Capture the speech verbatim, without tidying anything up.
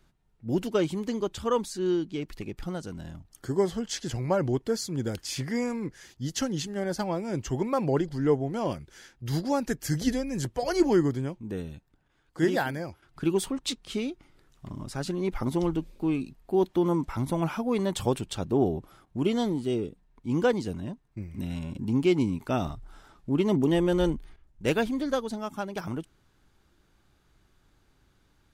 모두가 힘든 것처럼 쓰기에 되게 편하잖아요. 그거 솔직히 정말 못됐습니다. 지금 이천이십 년의 상황은 조금만 머리 굴려보면 누구한테 득이 됐는지 뻔히 보이거든요. 네. 그 얘기 안 해요. 그리고 솔직히 어, 사실은 이 방송을 듣고 있고 또는 방송을 하고 있는 저조차도 우리는 이제 인간이잖아요. 음. 네, 닌겐이니까 우리는 뭐냐면은 내가 힘들다고 생각하는 게 아무래도